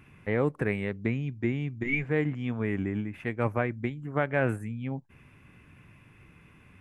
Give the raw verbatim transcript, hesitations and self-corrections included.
É o trem, é bem, bem, bem velhinho ele. Ele chega, vai bem devagarzinho.